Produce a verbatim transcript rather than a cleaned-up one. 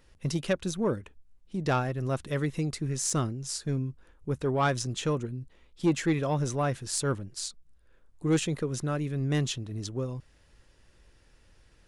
And he kept his word. He died and left everything to his sons, whom, with their wives and children, he had treated all his life as servants. Grushenka was not even mentioned in his will.